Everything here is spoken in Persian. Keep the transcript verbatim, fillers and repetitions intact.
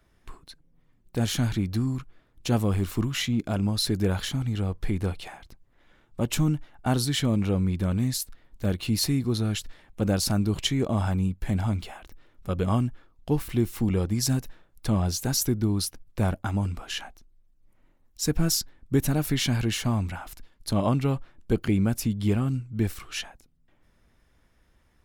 بود. در شهری دور جواهر فروشی الماس درخشانی را پیدا کرد و چون ارزش آن را می‌دانست در کیسه‌ای گذاشت و در صندوقچه آهنی پنهان کرد و به آن قفل فولادی زد تا از دست دزد در امان باشد. سپس به طرف شهر شام رفت تا آن را به قیمتی گران بفروشد.